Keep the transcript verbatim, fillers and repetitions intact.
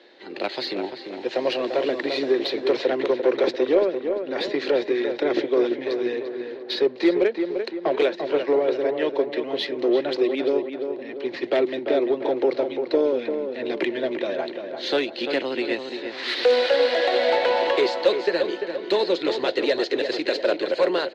Rafa Simón. Empezamos a notar la crisis del sector cerámico por Castelló, las cifras de tráfico del mes de septiembre, aunque las cifras globales del año continúan siendo buenas debido eh, principalmente al buen comportamiento en, en la primera mitad del año. Soy Quique Rodríguez. Stock Ceramic. Todos los materiales que necesitas para tu reforma